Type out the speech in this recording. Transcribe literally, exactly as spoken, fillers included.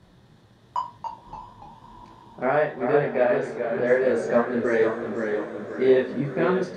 All right, we did it, guys. There it is. Scalping the Brave. If you found this